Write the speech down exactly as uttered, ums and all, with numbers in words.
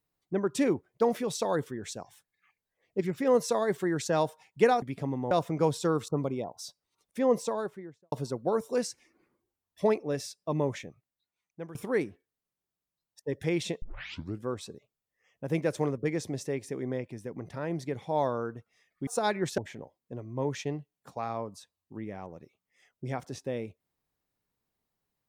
Number two, don't feel sorry for yourself. If you're feeling sorry for yourself, get out and become a yourself and go serve somebody else. Feeling sorry for yourself is a worthless, pointless emotion. Number three, stay patient through adversity. I think that's one of the biggest mistakes that we make is that when times get hard, we decide you're emotional, and emotion clouds reality. We have to stay